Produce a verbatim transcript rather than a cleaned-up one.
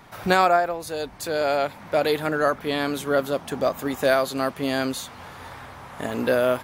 Now it idles at uh, about eight hundred R P Ms, revs up to about three thousand R P Ms, and uh,